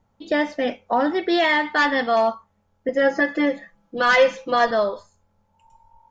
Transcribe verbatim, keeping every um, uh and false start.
Features may only be available within certain mice models.